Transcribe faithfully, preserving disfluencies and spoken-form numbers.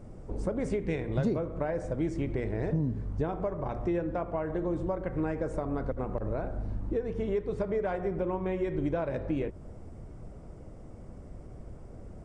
सभी सीटें लगभग प्राय सभी सीटें हैं जहां पर भारतीय जनता पार्टी को इस बार कठिनाई का सामना करना पड़ रहा है। ये देखिए, ये तो सभी राजनीतिक दलों में ये दुविधा रहती है।